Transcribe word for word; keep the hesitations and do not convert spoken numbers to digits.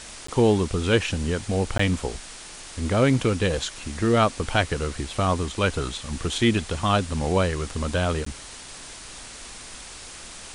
recall the possession yet more painful, and going to a desk he drew out the packet of his father's letters and proceeded to hide them away with the medallion.